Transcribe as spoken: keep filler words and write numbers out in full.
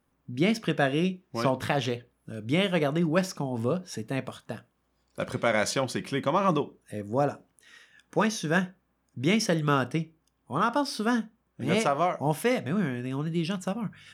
bien se préparer ouais. son trajet. Euh, bien regarder où est-ce qu'on va, c'est important. La préparation, c'est clé comme en rando. Et voilà. Point suivant, bien s'alimenter. On en parle souvent. Un gars de saveur. On fait, mais oui, on est des gens de saveur.